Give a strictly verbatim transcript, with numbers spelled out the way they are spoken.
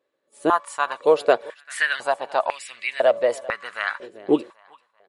Sat sada košta sedam zarez osam dinara bez pe de vea.